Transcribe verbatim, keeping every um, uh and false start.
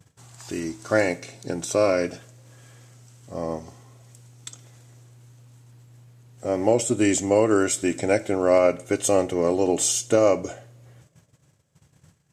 the crank inside. Um, on most of these motors, the connecting rod fits onto a little stub